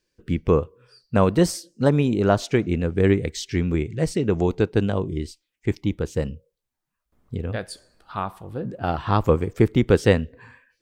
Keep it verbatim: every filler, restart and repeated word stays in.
people. Now, just let me illustrate in a very extreme way. Let's say the voter turnout is fifty percent. You know, that's half of it. Uh, half of it, fifty percent.